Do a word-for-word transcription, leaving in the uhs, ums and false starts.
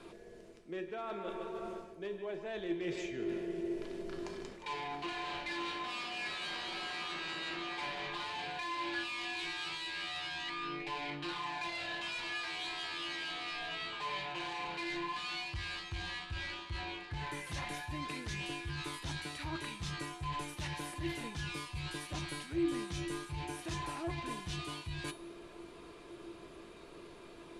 Mesdames, Mesdemoiselles et Messieurs,